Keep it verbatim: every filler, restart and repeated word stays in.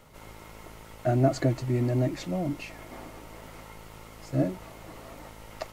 and that's going to be in the next launch. So